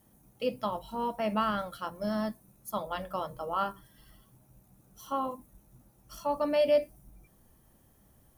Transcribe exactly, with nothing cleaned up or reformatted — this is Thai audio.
ติดต่อพ่อไปบ้างค่ะเมื่อสองวันก่อนแต่ว่าพ่อพ่อก็ไม่ได้